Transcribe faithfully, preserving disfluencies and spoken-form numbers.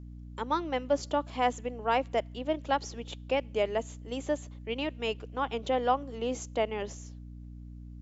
Among members, talk has been rife that even clubs which get their leases renewed may not enjoy long lease tenures.